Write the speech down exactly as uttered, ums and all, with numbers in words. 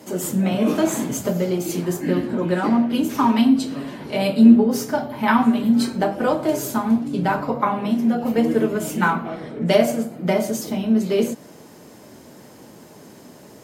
Essas metas estabelecidas pelo programa, principalmente é, em busca realmente da proteção e da aumento da cobertura vacinal dessas, dessas fêmeas, desses